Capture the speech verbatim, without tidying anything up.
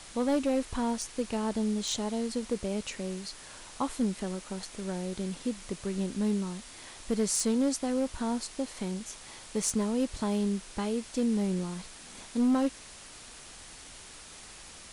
While they drove past the garden, the shadows of the bare trees often fell across the road and hid the brilliant moonlight, but as soon as they were past the fence, the snowy plain bathed in moonlight, and mo-